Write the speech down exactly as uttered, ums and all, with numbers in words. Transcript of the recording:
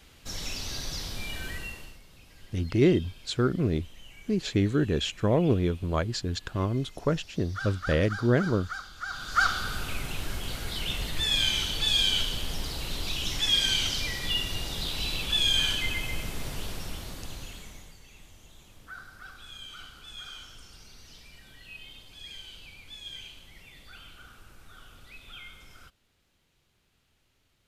They did, certainly. They savored as strongly of mice as Tom's question of bad grammar.